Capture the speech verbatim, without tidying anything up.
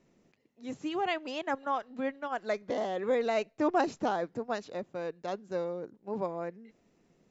You see what I mean? I'm not. We're not like that. We're like too much time, too much effort. Dunzo, move on.